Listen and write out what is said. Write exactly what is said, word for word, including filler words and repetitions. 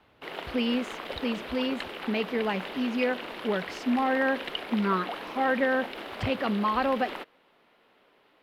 Please, please, please make your life easier. Work smarter, not harder. Take a model that